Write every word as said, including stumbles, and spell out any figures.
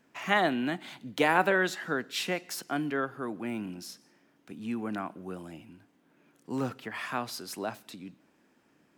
hen gathers her chicks under her wings, but you were not willing. Look, your house is left to you